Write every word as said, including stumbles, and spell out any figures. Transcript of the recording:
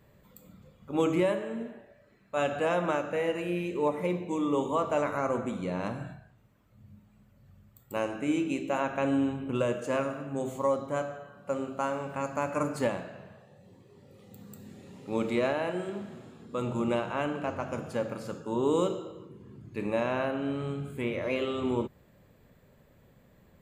Kemudian pada materi Uhibbul Lughatal Arabiyyah nanti kita akan belajar mufradat tentang kata kerja. Kemudian penggunaan kata kerja tersebut dengan fi'il mudhari.